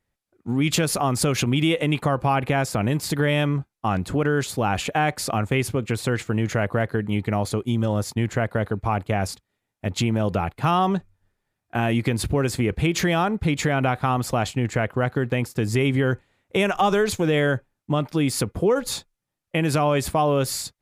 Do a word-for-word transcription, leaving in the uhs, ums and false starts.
Reach us on social media, IndyCar Podcast on Instagram, on Twitter slash X, on Facebook, just search for New Track Record. And you can also email us, new track record podcast at gmail dot com. Uh, you can support us via Patreon, patreon.com slash New Track Record. Thanks to Xavier and others for their monthly support. And as always, follow us